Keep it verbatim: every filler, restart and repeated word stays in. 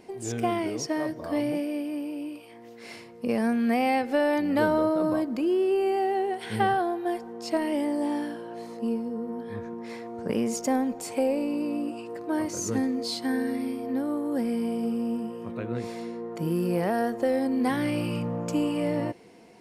Skies are gray. You'll never know, dear, how much I love you. Please don't take my sunshine away. The other night, dear,